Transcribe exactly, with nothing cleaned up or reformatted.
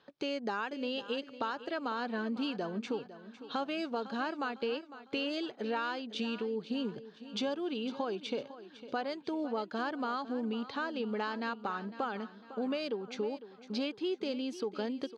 તે દાળને એક પાત્રમાં રાંધી દઉં છું. હવે વઘાર માટે તેલ, રાઈ, જીરું, હિંગ જરૂરી હોય છે, પરંતુ વઘારમાં હું મીઠા લીમડાના પાન પણ ઉમેરું છું, જેથી તેની સુગંધ